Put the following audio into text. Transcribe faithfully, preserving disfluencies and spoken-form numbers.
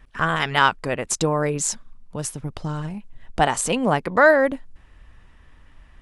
"I'm not good at stories," was the reply, "but I sing like a bird."